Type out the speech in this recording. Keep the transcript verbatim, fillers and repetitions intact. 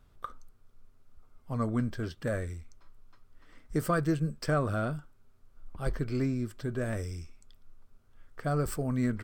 on a winter's day. If I didn't tell her, I could leave today. California